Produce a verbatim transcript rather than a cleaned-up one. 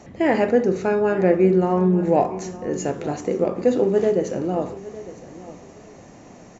Then I happened to find one very long rod. It's a plastic rod because over there there's a lot of